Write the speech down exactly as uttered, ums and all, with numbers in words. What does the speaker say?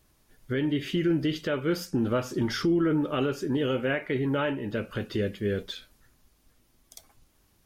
Wenn die vielen Dichter wüssten, was in Schulen alles in ihre Werke hineininterpretiert wird!